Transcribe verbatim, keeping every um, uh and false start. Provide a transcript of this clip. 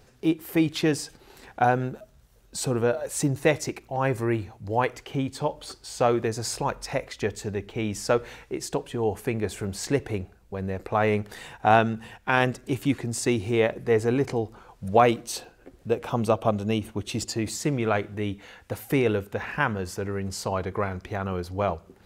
It features um, sort of a synthetic ivory white key tops, so there's a slight texture to the keys, so it stops your fingers from slipping when they're playing. Um, and if you can see here, there's a little weight that comes up underneath, which is to simulate the, the feel of the hammers that are inside a grand piano as well.